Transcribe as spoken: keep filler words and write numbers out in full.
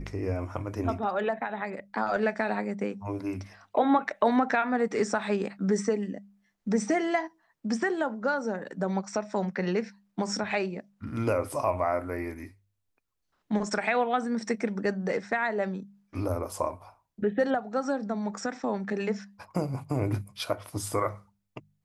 يا محمد طب هنيدي. هقول لك على حاجة هقول لك على حاجة تاني. قولي لي. امك امك عملت ايه صحيح؟ بسلة. بسلة. بسلة بجزر، دمك صرفة ومكلفة مسرحية. لا، صعبة علي دي. مسرحية والله العظيم افتكر بجد، إفيه عالمي. لا لا، صعبة. بسلة بجزر، دمك صرفة ومكلفة. مش عارف الصراحة.